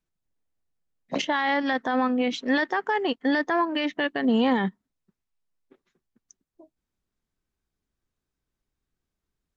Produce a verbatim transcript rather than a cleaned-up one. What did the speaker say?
शायद लता मंगेशकर, लता का नहीं, लता मंगेशकर का नहीं है।